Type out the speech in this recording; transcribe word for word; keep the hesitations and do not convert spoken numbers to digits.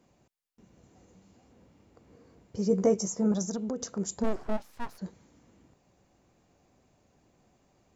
передайте своим разработчикам что я хуесосы